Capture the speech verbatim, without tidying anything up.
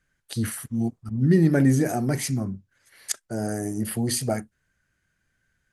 qu'il faut minimaliser un maximum. Euh, il faut aussi bah,